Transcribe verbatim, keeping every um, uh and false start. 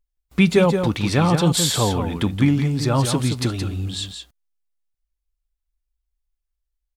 Peter put his heart and soul into building the house of his dreams.